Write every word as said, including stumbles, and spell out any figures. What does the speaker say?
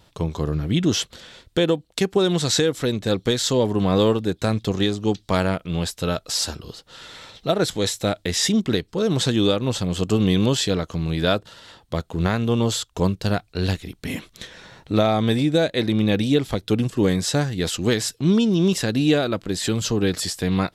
con coronavirus. Pero, ¿qué podemos hacer frente al peso abrumador de tanto riesgo para nuestra salud? La respuesta es simple. Podemos ayudarnos a nosotros mismos y a la comunidad vacunándonos contra la gripe. La medida eliminaría el factor influenza y a su vez minimizaría la presión sobre el sistema